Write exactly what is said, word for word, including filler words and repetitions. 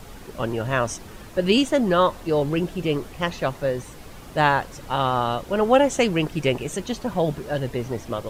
on your house. But these are not your rinky-dink cash offers that are, when, when I say rinky-dink, it's just a whole other business model.